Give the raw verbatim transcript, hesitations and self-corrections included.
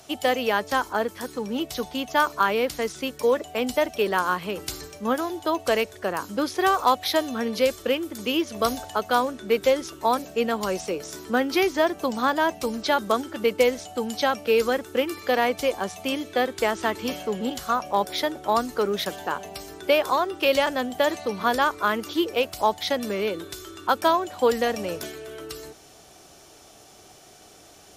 तर याचा अर्थ तुम्ही चुकीचा I F S C code enter केला आहे, म्हणून तो करेक्ट करा. दुसरा ऑप्शन म्हणजे print these bunk account details on invoices. म्हणजे जर तुम्हाला तुमच्या बंक डिटेल्स तुमच्या केवर प्रिंट करायचे असतील तर त्यासाठी तुम्ही हा ऑप्शन ऑन करू शकता. ते ऑन केल्यानंतर तुम्हाला आणखी एक ऑप्शन मिळेल, अकाउंट होल्डर नेम.